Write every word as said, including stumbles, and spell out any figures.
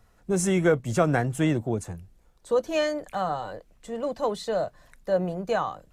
那是一个比较难追的过程。昨天呃，就是路透社的民调